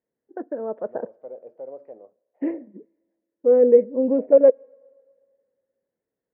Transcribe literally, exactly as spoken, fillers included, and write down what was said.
No va a pasar. No, espere- esperemos que no. Vale, un gusto hablar.